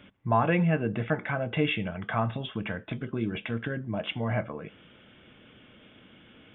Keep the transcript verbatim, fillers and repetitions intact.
Modding has a different connotation on consoles which are typically restricted much more heavily.